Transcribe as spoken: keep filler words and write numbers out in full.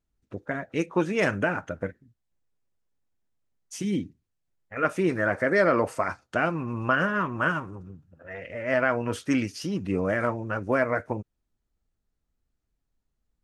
Tocca- E così è andata. Perché sì, alla fine la carriera l'ho fatta, ma, ma eh, era uno stillicidio, era una guerra con